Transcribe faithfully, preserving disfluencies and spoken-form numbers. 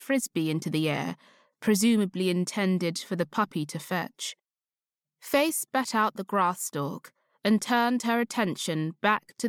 frisbee into the air, presumably intended for the puppy to fetch. Faye spat out the grass stalk and turned her attention back to